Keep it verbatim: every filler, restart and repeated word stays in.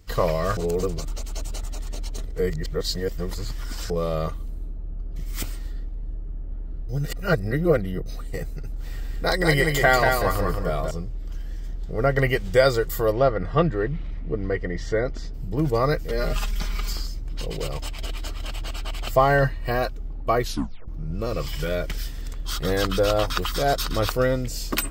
car. Worden uh, when not you're going to your win. Not going to get Cal for a hundred thousand. We're not going to get Desert for eleven hundred. Wouldn't make any sense. Bluebonnet, yeah. Oh well. Fire, hat, bison, none of that. And uh, with that, my friends,